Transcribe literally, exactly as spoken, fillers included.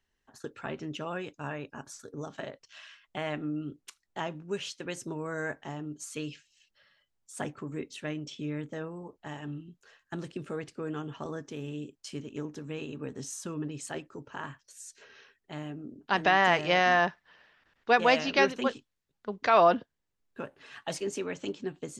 absolute pride and joy. I absolutely love it. Um, I wish there was more um, safe cycle routes around here, though. Um, I'm looking forward to going on holiday to the Ile de Ré, where there's so many cycle paths. Um, I and, bet, um, yeah. Where, yeah, where do you go? Thinking, what, oh, go on. Go on. I was going to say, we're thinking of visiting